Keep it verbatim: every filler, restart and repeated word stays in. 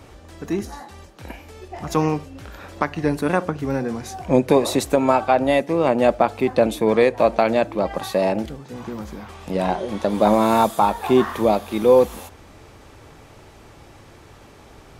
Berarti langsung pagi dan sore apa gimana deh Mas? Untuk sistem makannya itu hanya pagi dan sore, totalnya dua persen. Ya, umpama pagi dua kilo,